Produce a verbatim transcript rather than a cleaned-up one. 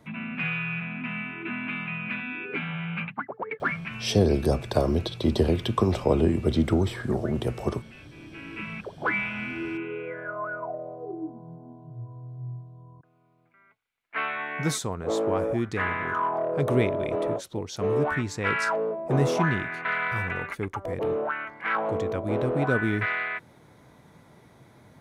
Shell gab damit die direkte Kontrolle über die Durchführung der Produktion. The Sonus Wahoo Demoboard, a great way to explore some of the presets in this unique analog filter pedal. Go to w w w